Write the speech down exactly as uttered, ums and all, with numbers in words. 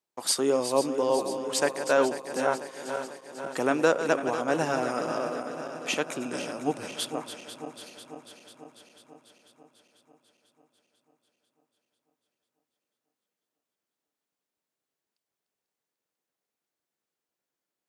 شخصية غامضة وساكتة وبتاع الكلام ده، لا وعملها بشكل مبهر بصراحة.